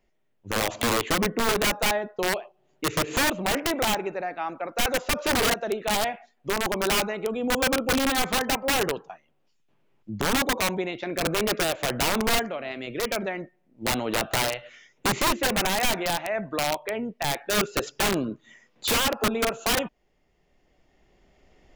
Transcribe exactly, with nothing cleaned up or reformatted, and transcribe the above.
Velocity ratio भी to हो जाता है, तो इसे फोर्स मल्टीप्लायर की तरह काम करता है। तो सबसे बढ़िया तरीका है दोनों को मिला दें, क्योंकि मूवेबल पुली में एफर्ट अपवर्ड होता है, दोनों को कॉम्बिनेशन कर देंगे तो एफर्ट डाउनवर्ड और M A greater than one हो जाता है। इसी से बनाया गया है ब्लॉक एंड टैकल सिस्टम। चार पुली और फाइव